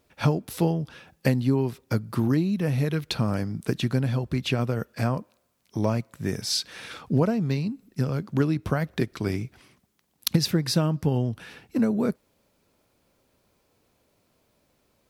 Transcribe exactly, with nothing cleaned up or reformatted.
helpful, and you've agreed ahead of time that you're going to help each other out like this. What I mean, you know, like really practically, is, for example, you know, work